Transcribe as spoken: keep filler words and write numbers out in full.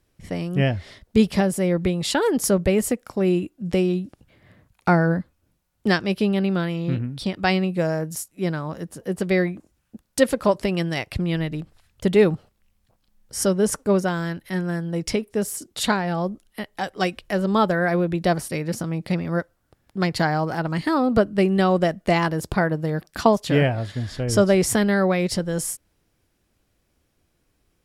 thing yeah. because they are being shunned. So basically they are not making any money, mm-hmm. can't buy any goods. You know, it's, it's a very difficult thing in that community to do. So this goes on, and then they take this child, uh, like as a mother, I would be devastated if somebody came and ripped my child out of my house, but they know that that is part of their culture. Yeah, I was going to say. So they send her away to this